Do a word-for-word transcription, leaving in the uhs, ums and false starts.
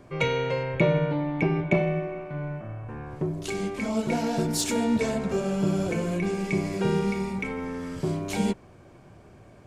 Keep your lamps trimmed and burning.